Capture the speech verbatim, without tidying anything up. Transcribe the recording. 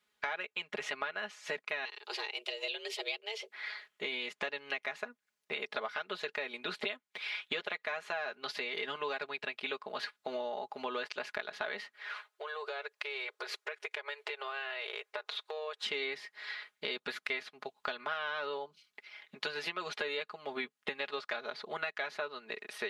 entre semanas cerca, o sea, entre de lunes a viernes, de estar en una casa eh, trabajando cerca de la industria y otra casa, no sé, en un lugar muy tranquilo como, como, como lo es Tlaxcala, ¿sabes? Un lugar que pues prácticamente no hay eh, tantos coches, eh, pues que es un poco calmado. Entonces sí me gustaría como vi- tener dos casas, una casa donde se